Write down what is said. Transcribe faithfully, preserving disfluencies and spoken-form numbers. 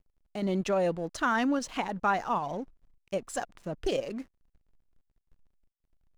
An enjoyable time was had by all, except the pig.